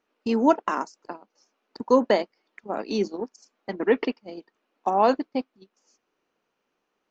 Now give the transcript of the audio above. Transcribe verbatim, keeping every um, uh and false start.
He would ask us to go back to our easels and replicate all the techniques